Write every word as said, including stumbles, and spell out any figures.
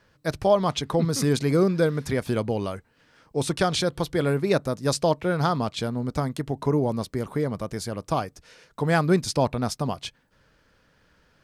Ett par matcher kommer Sirius ligga under med tre fyra bollar. Och så kanske ett par spelare vet att jag startar den här matchen och med tanke på coronaspelschemat att det är så jävla tajt kommer jag ändå inte starta nästa match.